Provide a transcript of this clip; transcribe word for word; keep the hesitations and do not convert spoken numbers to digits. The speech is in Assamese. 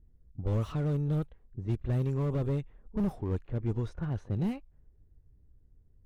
বৰ্ষাৰণ্যত জিপ লাইনিঙৰ বাবে কোনো সুৰক্ষা ব্যৱস্থা আছেনে?